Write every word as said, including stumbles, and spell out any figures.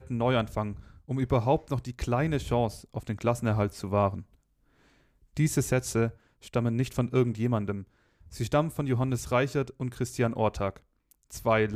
Neuanfang, um überhaupt noch die kleine Chance auf den Klassenerhalt zu wahren. Diese Sätze stammen nicht von irgendjemandem. Sie stammen von Johannes Reichert und Christian Ortag, zwei